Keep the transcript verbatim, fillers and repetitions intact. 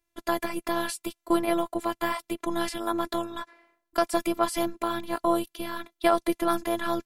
portaita asti kuin elokuvatähti punaisella matolla, katsahti vasempaan ja oikeaan ja otti tilanteen haltuun.